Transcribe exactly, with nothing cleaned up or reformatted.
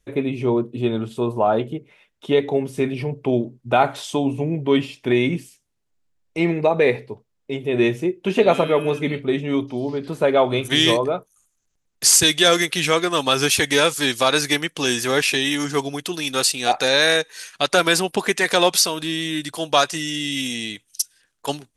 aquele jogo gênero Souls-like, que é como se ele juntou Dark Souls um, dois, três em mundo aberto. Entendesse? Tu chegasse a ver algumas Hum, gameplays no YouTube, tu segue alguém que vi, joga. segui alguém que joga não, mas eu cheguei a ver várias gameplays. Eu achei o jogo muito lindo, assim, Ah, até, até mesmo porque tem aquela opção de, de combate. Como,